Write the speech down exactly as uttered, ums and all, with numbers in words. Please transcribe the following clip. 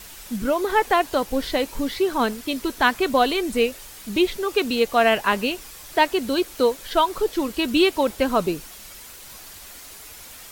ব্রহ্মা তার তপস্যায় খুশি হন কিন্তু তাঁকে বলেন যে বিষ্ণুকে বিয়ে করার আগে তাকে দৈত্য শঙ্খচূড়কে বিয়ে করতে হবে।